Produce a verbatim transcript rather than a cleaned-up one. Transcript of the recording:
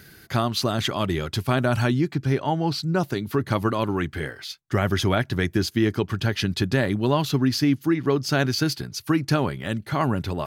com slash audio to find out how you could pay almost nothing for covered auto repairs. Drivers who activate this vehicle protection today will also receive free roadside assistance, free towing, and car rental